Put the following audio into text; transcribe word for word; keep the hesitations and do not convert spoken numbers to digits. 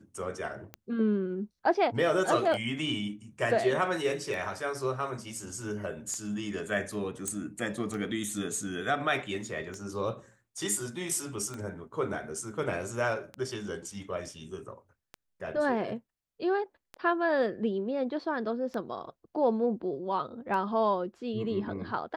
怎么讲？嗯，而且没有那种而且余力，感觉他对们演起来好像说他们其实是很吃力的在做，就是在做这个律师的事。那麦克演起来就是说，其实律师不是很困难的事，困难的是他那些人际关系这种感觉。对，因为他们里面就算都是什么过目不忘，然后记忆嗯力嗯嗯，很好，